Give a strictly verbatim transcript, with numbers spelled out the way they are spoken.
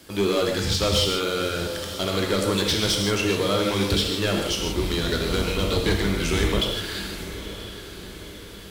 Ότι ο αντικαθιστάς ε, ανά μερικά χρόνια αξίζει να σημειώσει για παράδειγμα ότι τα σκηνιά που χρησιμοποιούμε για να κατεβαίνουμε, από τα οποία κρίνουν τη ζωή μας,